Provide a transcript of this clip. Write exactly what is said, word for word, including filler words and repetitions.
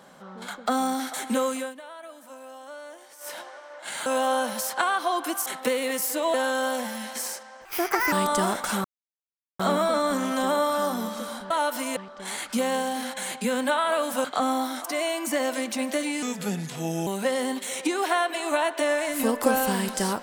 Uh, no, you're not over us. us. I hope it's, baby, so us. My dot com. Oh no, love you. Yeah, you're not over. Uh, stings every drink that you've been pouring. You had me right there in your grasp.